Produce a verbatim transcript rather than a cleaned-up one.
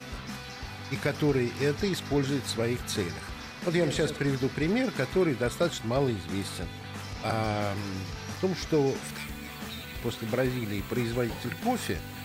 и который это использует в своих целях. Вот я вам сейчас приведу пример, который достаточно малоизвестен. О том, что после Бразилии производитель кофе